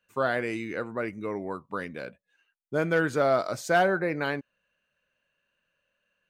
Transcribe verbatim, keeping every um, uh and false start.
Friday, everybody can go to work brain dead. Then there's a, a Saturday nine